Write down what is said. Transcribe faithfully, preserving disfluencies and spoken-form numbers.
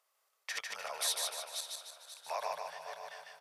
Tut mir raus. Warum?